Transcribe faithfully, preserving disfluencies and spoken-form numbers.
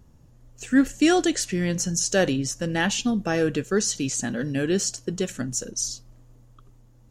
Through field experience and studies, the National Biodiversity Center noticed the differences.